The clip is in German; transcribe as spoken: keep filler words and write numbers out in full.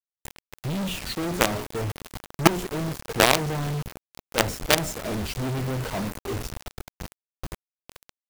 Wie ich schon sagte, muss uns klar sein, dass das ein schwieriger Kampf ist.